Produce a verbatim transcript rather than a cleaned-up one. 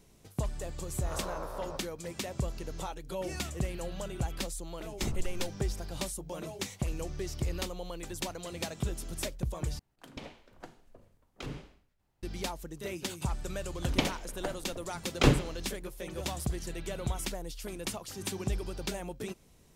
Fuck that puss ass nine to four girl, make that bucket a pot of gold. It ain't no money like hustle money. It ain't no bitch like a hustle bunny. Ain't no bitch getting none of my money. That's why the money got a clip to protect it from it. To be out for the day. Pop the metal, we're looking hot. Stilettos got the rock with the bezel on the trigger finger. Boss bitch of the ghetto, my Spanish trainer. Talk shit to a nigga with a blammo beat.